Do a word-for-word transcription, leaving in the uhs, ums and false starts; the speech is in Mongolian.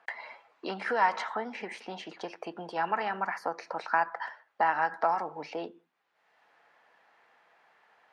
Энэхүү аж ахуйн хэвшлийн шилжилт тэдэнд ямар ямар асуудал тулгаад байгааг доор өгүүлье.